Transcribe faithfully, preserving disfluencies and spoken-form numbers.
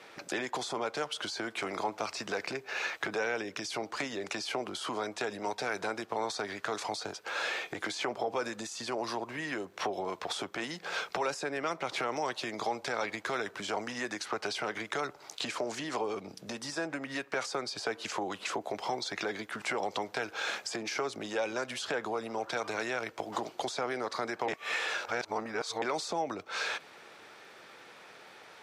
et les consommateurs, puisque c'est eux qui ont une grande partie de la clé, que derrière les questions de prix, il y a une question de souveraineté alimentaire et d'indépendance agricole française. Et que si on ne prend pas des décisions aujourd'hui pour pour ce pays, pour la Seine-et-Marne particulièrement, hein, qui est une grande terre agricole avec plusieurs milliers d'exploitations agricoles, qui font vivre des dizaines de milliers de personnes, c'est ça qu'il faut qu'il faut comprendre, c'est que l'agriculture en tant que telle, c'est une chose, mais il y a l'industrie agroalimentaire derrière, et pour conserver notre indépendance, et l'ensemble